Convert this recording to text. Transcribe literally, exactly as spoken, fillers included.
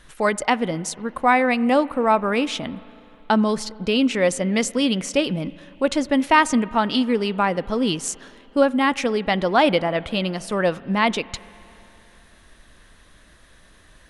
Ford's evidence requiring no corroboration, a most dangerous and misleading statement which has been fastened upon eagerly by the police, who have naturally been delighted at obtaining a sort of magic